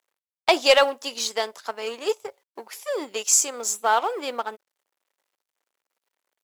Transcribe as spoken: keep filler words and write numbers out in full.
agraw n tigejda n teqbaylit wwten deg-s imeẓdaren d imeɣnayen.